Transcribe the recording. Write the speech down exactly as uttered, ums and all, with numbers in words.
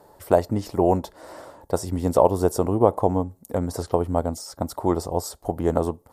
vielleicht nicht lohnt, dass ich mich ins Auto setze und rüberkomme, ähm, ist das, glaube ich, mal ganz, ganz cool, das auszuprobieren. Also